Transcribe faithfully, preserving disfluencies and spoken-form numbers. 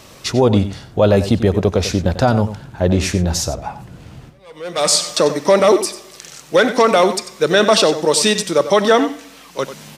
Wodi wa Laikipia kutoka ishirini na tano hadi ishirini na saba. Members shall be called out. When called out, the member shall proceed to the podium or